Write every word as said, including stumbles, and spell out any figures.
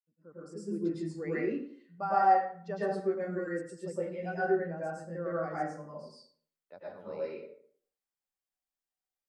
purposes, which is great, but just remember it's just like any other investment, there are highs and lows. Definitely.